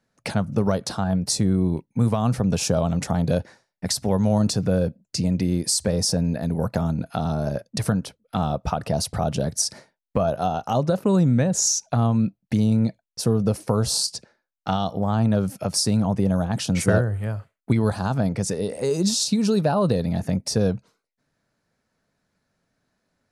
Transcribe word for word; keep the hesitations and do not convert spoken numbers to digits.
kind of the right time to move on from the show. And I'm trying to explore more into the D and D space and, and work on uh, different uh, podcast projects. But uh, I'll definitely miss um, being sort of the first uh, line of of seeing all the interactions sure, that yeah. we were having, because it, it's just hugely validating, I think, to